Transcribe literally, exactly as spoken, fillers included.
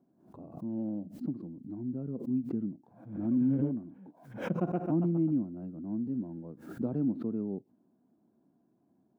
か、うん、そもそもなんであれは浮いてるのか、何色なのかアニメにはないがなんで漫画誰もそれを